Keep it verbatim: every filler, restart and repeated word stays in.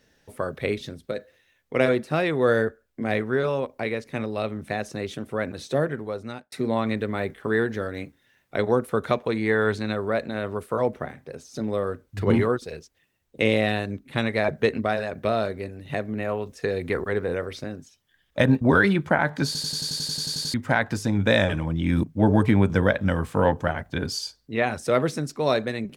for our patients. But what I would tell you where my real, I guess, kind of love and fascination for retina started was not too long into my career journey. I worked for a couple of years in a retina referral practice, similar to mm-hmm. what yours is, and kind of got bitten by that bug and haven't been able to get rid of it ever since. And where are you practice, you practicing then when you were working with the retina referral practice? Yeah, so ever since school, I've been in